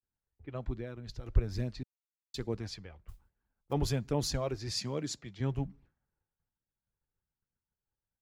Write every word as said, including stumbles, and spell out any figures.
que não puderam estar presentes nesse acontecimento. Vamos então, senhoras e senhores, pedindo